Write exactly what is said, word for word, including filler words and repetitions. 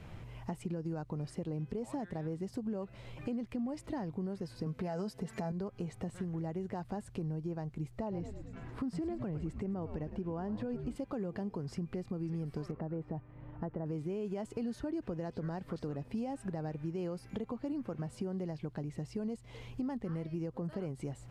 Así lo dio a conocer la empresa a través de su blog, en el que muestra a algunos de sus empleados testando estas singulares gafas que no llevan cristales. Funcionan con el sistema operativo Android y se colocan con simples movimientos de cabeza. A través de ellas, el usuario podrá tomar fotografías, grabar videos, recoger información de las localizaciones y mantener videoconferencias.